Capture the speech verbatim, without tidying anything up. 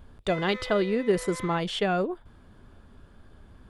Don't I tell you this is my show?